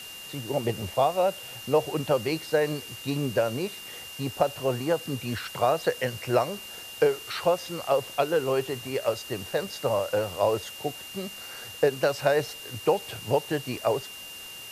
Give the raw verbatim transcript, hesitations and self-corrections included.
mit dem Fahrrad noch unterwegs sein ging da nicht. Die patrouillierten die Straße entlang, äh, schossen auf alle Leute, die aus dem Fenster äh, rausguckten. Äh, das heißt, dort wurde die Aus